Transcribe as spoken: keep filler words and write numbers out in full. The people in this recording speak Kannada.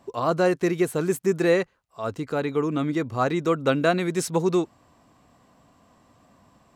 ಆದಾಯ ತೆರಿಗೆ ಸಲ್ಲಿಸ್ದಿದ್ರೆ ಅಧಿಕಾರಿಗಳು ನಮ್ಗೆ ಭಾರೀ ದೊಡ್ಡ್ ದಂಡನೇ ವಿಧಿಸ್ಬಹುದು.